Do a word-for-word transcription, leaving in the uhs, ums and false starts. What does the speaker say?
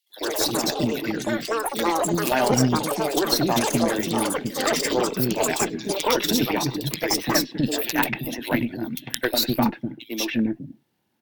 Emotion